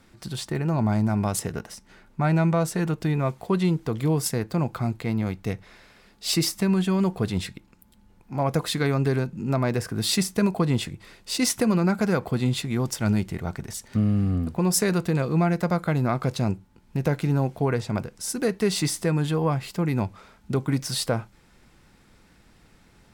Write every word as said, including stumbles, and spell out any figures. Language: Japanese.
としているのがマイナンバー制度です。マイナンバー制度というのは個人と行政との関係においてシステム上の個人主義、まあ、私が呼んでいる名前ですけどシステム個人主義、システムの中では個人主義を貫いているわけです。うん、この制度というのは生まれたばかりの赤ちゃん、寝たきりの高齢者まで全てシステム上は一人の独立した